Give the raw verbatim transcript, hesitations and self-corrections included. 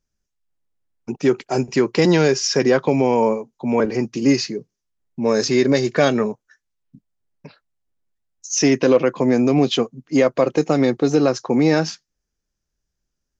Antio, antioqueño es, sería como, como el gentilicio, como decir mexicano. Sí, te lo recomiendo mucho. Y aparte también pues de las comidas,